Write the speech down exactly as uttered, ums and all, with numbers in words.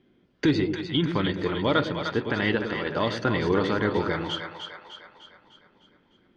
Tõsi, Infonetil on varasemast ette näidata vaid aastane eurosarja kogemus.